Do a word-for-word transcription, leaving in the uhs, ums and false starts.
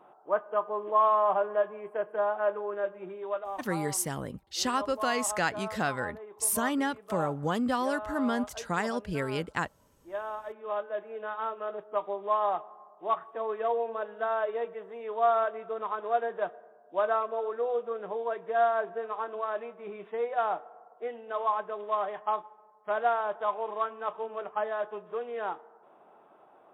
Whatever you're selling, Shopify's got you covered. Sign up for a one dollar per month trial period at واخشوا يوما لا يجزي والد عن ولده ولا مولود هو جاز عن والده شيئا إن وعد الله حق فلا تغرنكم الحياة الدنيا